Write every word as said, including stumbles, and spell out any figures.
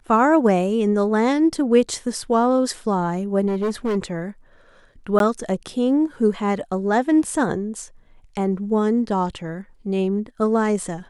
Far away in the land to which the swallows fly when it is winter, dwelt a king who had eleven sons and one daughter named Eliza.